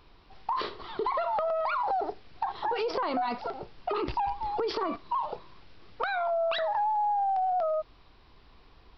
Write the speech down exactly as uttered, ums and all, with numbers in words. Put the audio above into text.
What are you saying, Max? Max, what are you saying?